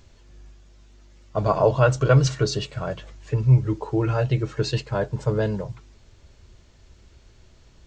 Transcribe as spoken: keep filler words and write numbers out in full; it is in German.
Aber auch als Bremsflüssigkeit finden glykolhaltige Flüssigkeiten Verwendung.